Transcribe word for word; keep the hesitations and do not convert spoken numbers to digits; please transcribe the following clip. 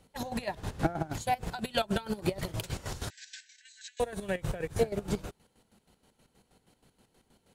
हो गया शायद, अभी लॉकडाउन हो गया करके। एक तारीख से